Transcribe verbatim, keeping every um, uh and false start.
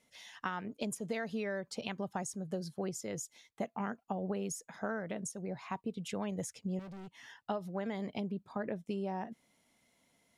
Um, and so they're here to amplify some of those voices that aren't always heard. And so we are happy to join this community of women and be part of the uh,